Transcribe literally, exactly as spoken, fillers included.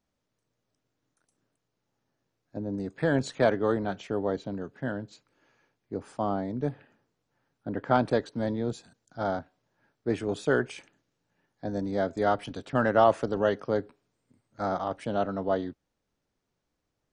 And then the appearance category, not sure why it's under appearance, you'll find under context menus, uh, visual search, and then you have the option to turn it off for the right click uh, option. I don't know why you